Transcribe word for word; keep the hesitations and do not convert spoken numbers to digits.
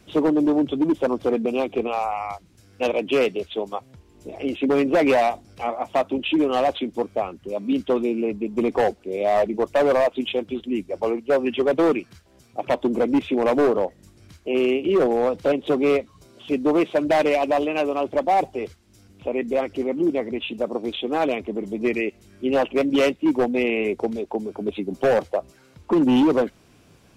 secondo il mio punto di vista non sarebbe neanche una, una tragedia, insomma. Simone Inzaghi ha, ha fatto un ciclo nella Lazio importante, ha vinto delle, de, delle coppe, ha riportato la Lazio in Champions League, ha valorizzato dei giocatori, ha fatto un grandissimo lavoro, e io penso che se dovesse andare ad allenare da un'altra parte sarebbe anche per lui una crescita professionale, anche per vedere in altri ambienti come, come, come, come si comporta. Quindi io penso